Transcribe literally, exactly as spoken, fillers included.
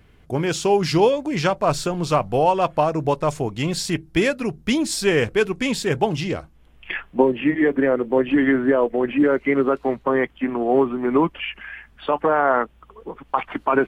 Começou o jogo e já passamos a bola para o botafoguense Pedro Pincer. Pedro Pincer, bom dia. Bom dia, Adriano. Bom dia, Gisele. Bom dia a quem nos acompanha aqui no onze minutos. Só para participar